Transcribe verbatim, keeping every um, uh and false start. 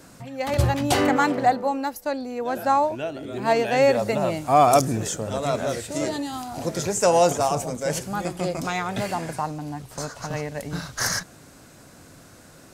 هي هي الغنية كمان بالألبوم نفسه اللي وزعه؟ لا لا هي غير الدنيا. اه قبل شوي. شو يعني؟ ما كنتش لسه بوزع اصلا. ما بدك هيك معي عن جد عم بزعل منك، فضلت حغير رأيي.